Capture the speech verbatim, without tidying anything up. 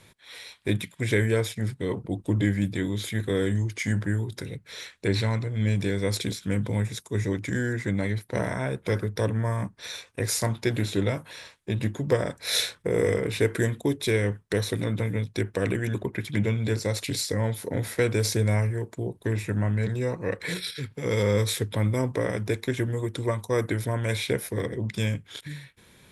Et du coup, j'ai eu à suivre euh, beaucoup de vidéos sur euh, YouTube et autres. Des gens donnaient des astuces, mais bon, jusqu'à aujourd'hui, je n'arrive pas à être totalement exempté de cela. Et du coup, bah, euh, j'ai pris un coach euh, personnel dont je t'ai parlé. Oui, le coach qui me donne des astuces. On, f- on fait des scénarios pour que je m'améliore. Euh, cependant, bah, dès que je me retrouve encore devant mes chefs, euh, ou bien